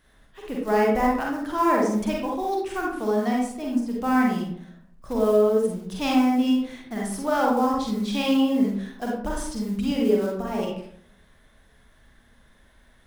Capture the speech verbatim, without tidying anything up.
I could ride back on the cars and take a whole trunk full of nice things to Barney. Clothes and candy and a swell watch and chain and a bustin' beauty of a bike.